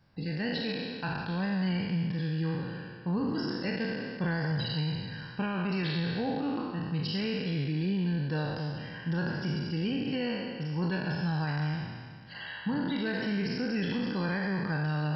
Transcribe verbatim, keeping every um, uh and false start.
Передача «Актуальное интервью». Выпуск этот праздничный. Правобережный округ отмечает юбилейную дату – двадцатипятилетие с года основания. Мы пригласили в студию Иркутского радиоканала